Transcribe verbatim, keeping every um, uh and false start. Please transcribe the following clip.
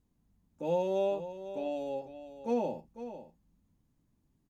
こここ